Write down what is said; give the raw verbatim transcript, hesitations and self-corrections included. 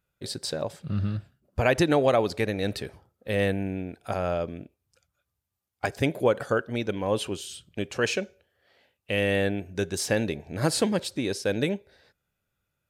itself. Mm-hmm. But I didn't know what I was getting into. And um, I think what hurt me the most was nutrition and the descending. Not so much the ascending.